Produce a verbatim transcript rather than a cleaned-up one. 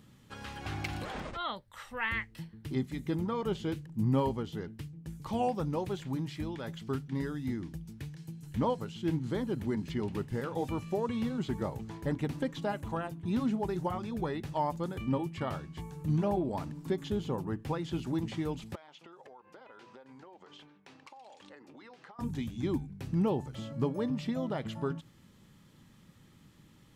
Oh, crack. If you can notice it, Novus it. Call the Novus windshield expert near you. Novus invented windshield repair over forty years ago and can fix that crack usually while you wait, often at no charge. No one fixes or replaces windshields faster or better than Novus. Call and we'll come to you. Novus, the windshield experts.